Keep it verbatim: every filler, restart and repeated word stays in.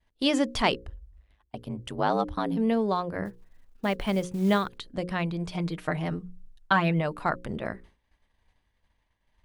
He is a type. I can dwell upon him no longer. My pen is not the kind intended for him. I am no carpenter.